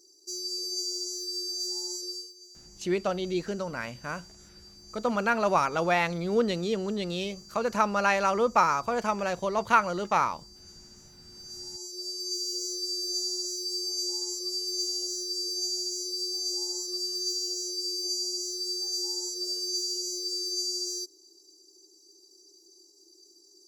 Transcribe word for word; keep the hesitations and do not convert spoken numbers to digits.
ชีวิตตอนนี้ดีขึ้นตรงไหนฮะก็ต้องมานั่งระหวาดระแวงอย่างงู้นอย่างนี้อย่างงู้นอย่างนี้เขาจะทำอะไรเราหรือเปล่าเขาจะทำอะไรคนรอบข้างเราหรือเปล่า